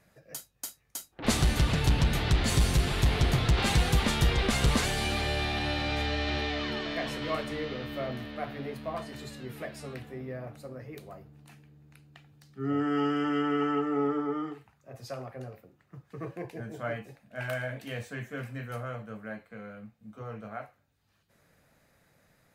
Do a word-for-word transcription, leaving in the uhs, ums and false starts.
Okay, so the idea of um, wrapping these bars is just to reflect some of the uh, some of the heat away. And to sound like an elephant. That's right. Uh, yeah, so if you've never heard of like uh, gold wrap,